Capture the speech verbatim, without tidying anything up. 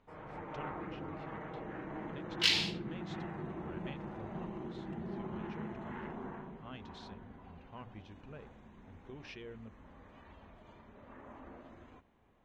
Television killed. Next to Maidstone, where I made performances through my joint company, I to sing and Harpy to play, and go share in the